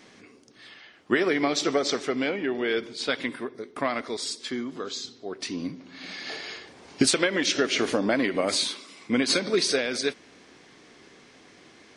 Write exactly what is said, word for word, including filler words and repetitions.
Really, most of us are familiar with Second Chronicles two, verse fourteen. It's a memory scripture for many of us when it simply says, if